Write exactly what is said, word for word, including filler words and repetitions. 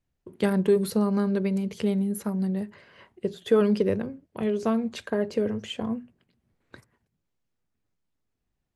Yani duygusal anlamda beni etkileyen insanları e, tutuyorum ki dedim. O yüzden çıkartıyorum şu an.